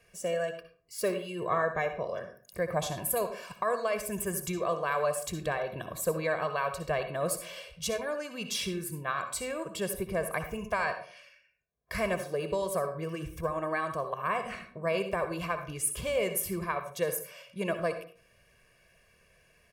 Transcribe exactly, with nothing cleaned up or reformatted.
say like, so you are bipolar? Great question. So our licenses do allow us to diagnose. So we are allowed to diagnose. Generally, we choose not to, just because I think that kind of labels are really thrown around a lot, right? That we have these kids who have just, you know, like